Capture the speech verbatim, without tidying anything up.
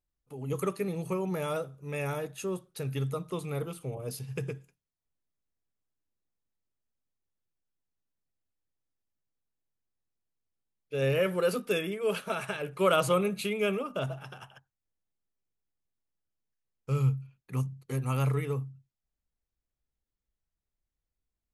Pues, yo creo que ningún juego me ha, me ha hecho sentir tantos nervios como ese. Eh, por eso te digo, el corazón en chinga, ¿no? Ah, no, eh, no haga ruido.